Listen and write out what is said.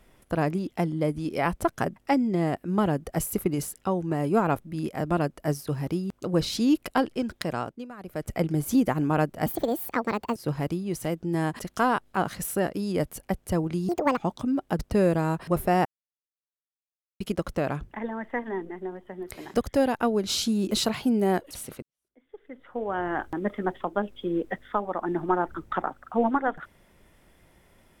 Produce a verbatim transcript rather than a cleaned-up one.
الأسترالي الذي اعتقد أن مرض السفلس أو ما يعرف بمرض الزهري وشيك الانقراض. لمعرفة المزيد عن مرض السفلس أو مرض الزهري يسعدنا التقاء أخصائية التوليد والحقم الدكتورة وفاء. بك دكتورة. أهلا وسهلا. أهلا وسهلا. دكتورة، أول شيء اشرحي لنا السفلس. السفلس هو مثل ما تفضلتي تصوروا أنه مرض انقراض، هو مرض